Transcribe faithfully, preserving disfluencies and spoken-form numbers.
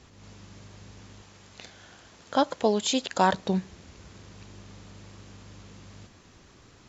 как получить карту